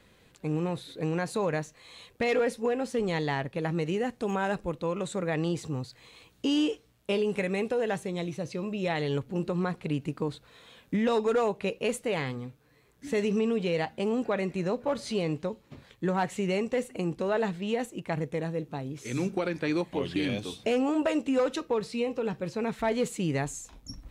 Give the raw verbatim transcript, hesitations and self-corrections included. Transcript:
en, unos, en unas horas, pero es bueno señalar que las medidas tomadas por todos los organismos y el incremento de la señalización vial en los puntos más críticos logró que este año se disminuyera en un cuarenta y dos por ciento los accidentes en todas las vías y carreteras del país. En un cuarenta y dos por ciento. En un veintiocho por ciento las personas fallecidas